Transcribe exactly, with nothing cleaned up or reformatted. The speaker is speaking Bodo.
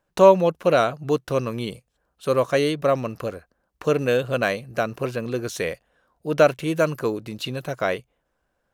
ध-मठफोरा बौद्ध नङि, जरखायै ब्राह्मणफोर, फोरनो होनाय दानफोरजों लोगोसे उदारथि दानखौ दिन्थिनो थाखाय।